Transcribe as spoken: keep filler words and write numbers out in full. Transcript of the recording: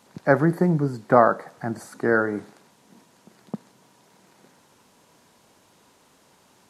Everything was dark and scary.